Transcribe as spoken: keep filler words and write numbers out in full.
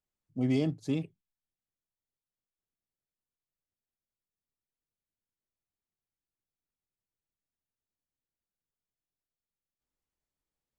Muy bien, sí.